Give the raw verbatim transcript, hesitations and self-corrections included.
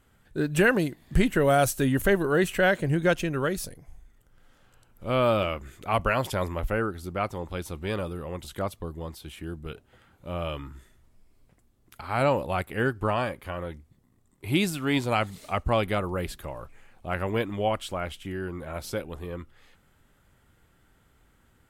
Uh, Jeremy Petro asked, uh, your favorite racetrack and who got you into racing? Uh, ah, Brownstown's my favorite because it's about the only place I've been. Other, I went to Scottsburg once this year, but um, I don't like Eric Bryant. Kind of, he's the reason I I probably got a race car. Like I went and watched last year, and I sat with him.